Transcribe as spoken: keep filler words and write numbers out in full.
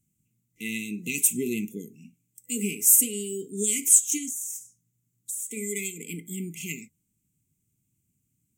And that's really important. Okay, so let's just start out and unpack.